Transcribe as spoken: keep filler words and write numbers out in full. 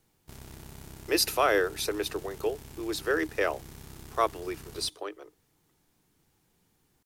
"Missed fire," said Mister Winkle, who was very pale, probably from disappointment.